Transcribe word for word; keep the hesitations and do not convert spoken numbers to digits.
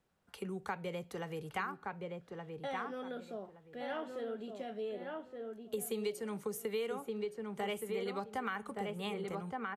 Che Luca abbia detto la verità? Luca abbia detto la verità? Eh, non lo so, però se lo dice è vero. E se invece non fosse vero, daresti delle botte a Marco per niente.